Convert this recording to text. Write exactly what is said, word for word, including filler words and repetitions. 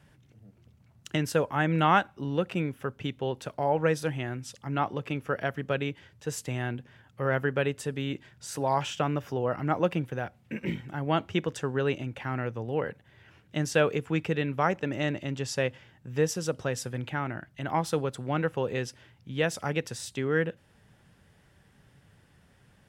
And so I'm not looking for people to all raise their hands. I'm not looking for everybody to stand or everybody to be sloshed on the floor. I'm not looking for that. I want people to really encounter the Lord. And so if we could invite them in and just say, this is a place of encounter. And also what's wonderful is, yes, I get to steward